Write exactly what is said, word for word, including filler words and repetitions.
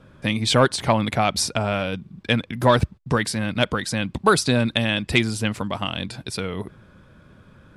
thing. He starts calling the cops, uh, and Garth breaks in, not breaks in, but bursts in and tases him from behind. So